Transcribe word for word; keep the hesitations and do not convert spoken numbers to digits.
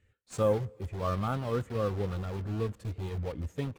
So if you are a man or if you are a woman, I would love to hear what you think